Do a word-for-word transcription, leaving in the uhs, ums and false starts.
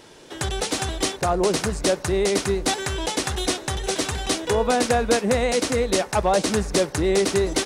تعالوش مسقبتيتي وبند البرهيتي لعباش مسقبتيتي